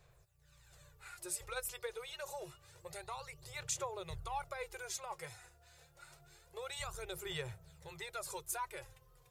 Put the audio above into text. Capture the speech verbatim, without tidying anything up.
Da sind plötzlich Beduinen gekommen und haben alle Tiere gestohlen und die Arbeiter erschlagen. Nur ich konnte fliehen, um dir das zu sagen.